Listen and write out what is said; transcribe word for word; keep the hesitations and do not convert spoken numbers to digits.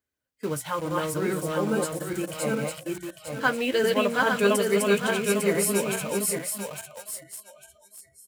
who was held on no roof for almost a decade. Hamida is one of hundreds of researchers in the resource.